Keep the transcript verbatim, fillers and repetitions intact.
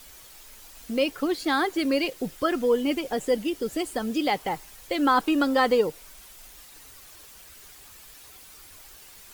में खुश आं जे मेरे उप्पर बोलने दे असर गी तुसें समझी लैता ऐ ते माफी मंगा दे ओ।